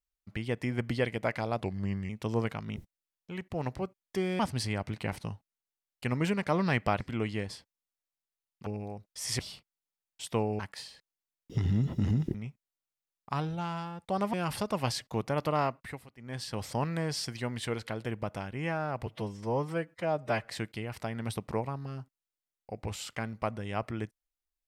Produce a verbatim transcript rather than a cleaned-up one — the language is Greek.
γιατί δεν πήγε αρκετά καλά το mini, το δώδεκα mini. Λοιπόν, οπότε μάθμισε η Apple και αυτό. Και νομίζω είναι καλό να υπάρχει επιλογές στο Max. Mm-hmm, mm-hmm. Αλλά το αναβάλω αυτά τα βασικότερα. Τώρα πιο φωτεινές οθόνες, δυόμιση ώρες καλύτερη μπαταρία από το δώδεκα. Εντάξει, οκ, okay, αυτά είναι μέσα στο πρόγραμμα. Όπως κάνει πάντα η Apple.